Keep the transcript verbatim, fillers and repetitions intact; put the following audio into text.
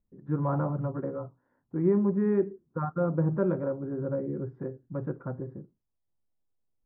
जुर्माना भरना पड़ेगा। तो ये मुझे ज़्यादा बेहतर लग रहा है मुझे ज़रा ये उससे बचत खाते से।